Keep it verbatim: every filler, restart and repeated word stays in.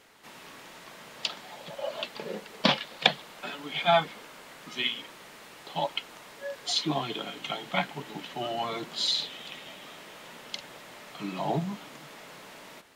And we have the pot slider going backward and forwards along.